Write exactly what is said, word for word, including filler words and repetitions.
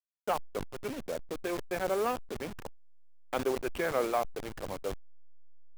stopped them from doing that because they, they had a loss of income. And there was a general loss of income on the